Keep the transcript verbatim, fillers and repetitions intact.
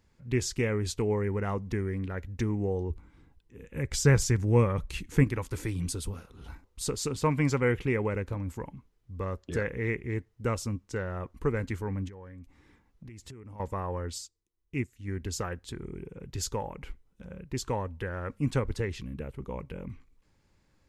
this scary story without doing like dual excessive work thinking of the themes as well. So, so some things are very clear where they're coming from, but yeah. uh, it, it doesn't uh, prevent you from enjoying these two and a half hours if you decide to uh, discard uh, discard uh, interpretation in that regard. Um,